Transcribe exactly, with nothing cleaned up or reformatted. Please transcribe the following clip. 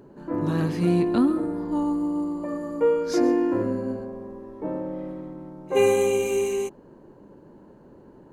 La vie en rose.